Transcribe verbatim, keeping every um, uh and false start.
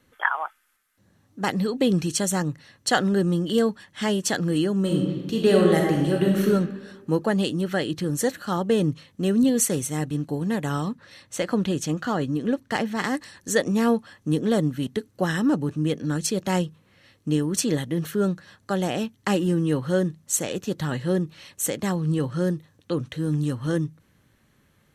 Chào ạ. Bạn Hữu Bình thì cho rằng chọn người mình yêu hay chọn người yêu mình thì đều là tình yêu đơn phương. Mối quan hệ như vậy thường rất khó bền nếu như xảy ra biến cố nào đó. Sẽ không thể tránh khỏi những lúc cãi vã, giận nhau, những lần vì tức quá mà buột miệng nói chia tay. Nếu chỉ là đơn phương, có lẽ ai yêu nhiều hơn sẽ thiệt thòi hơn, sẽ đau nhiều hơn, tổn thương nhiều hơn.